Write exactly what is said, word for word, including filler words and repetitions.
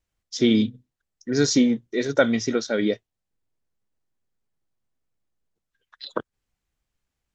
Sí, eso sí, eso también sí lo sabía.